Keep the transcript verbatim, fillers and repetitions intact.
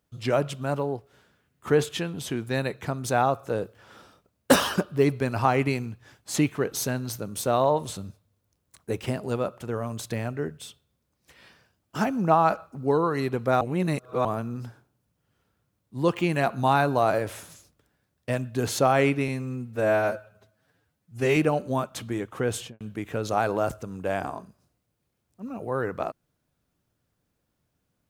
judgmental Christians who then it comes out that they've been hiding secret sins themselves and they can't live up to their own standards. I'm not worried about anyone looking at my life and deciding that they don't want to be a Christian because I let them down. I'm not worried about it.